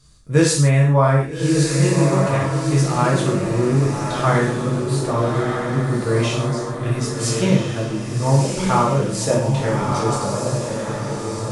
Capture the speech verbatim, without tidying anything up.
This man, why, he was a to look at. His eyes were blue and tired from those scholarly lucubrations, and his skin had the normal pallor of sedentary existence.